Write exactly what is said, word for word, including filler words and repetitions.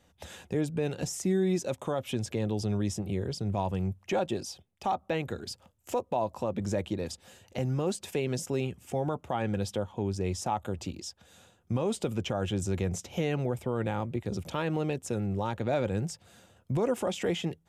There's been a series of corruption scandals in recent years involving judges, top bankers, football club executives, and most famously, former Prime Minister Jose Socrates. Most of the charges against him were thrown out because of time limits and lack of evidence. Voter frustration